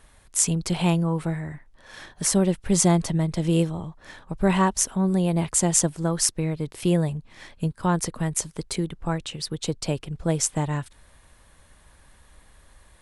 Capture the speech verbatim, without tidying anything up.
It seemed to hang over her, a sort of presentiment of evil, or perhaps only an excess of low-spirited feeling in consequence of the two departures which had taken place that afternoon.